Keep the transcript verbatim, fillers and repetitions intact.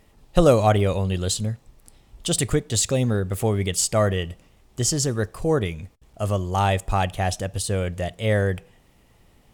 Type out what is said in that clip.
Hello, audio-only listener. Just a quick disclaimer before we get started. This is a recording of a live podcast episode that aired